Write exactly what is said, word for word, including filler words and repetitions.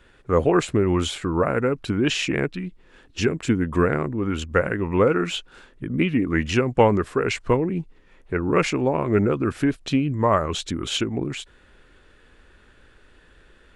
The horseman was to ride up to this shanty, jump to the ground with his bag of letters, immediately jump on the fresh pony, and rush along another fifteen miles to a similar